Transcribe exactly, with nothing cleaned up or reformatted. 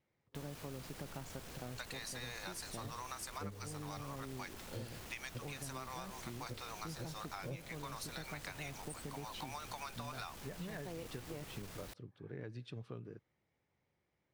Ai folosito ca să transporte que ese ascensor duró una semana porque se robaron los repuestos. Dime tú quién se va a robar un repuesto de un ascensor. Alguien que conoce el mecanismo, pues, como, como, como en todos lados. Ea zice infrastructură, ea zice un fel de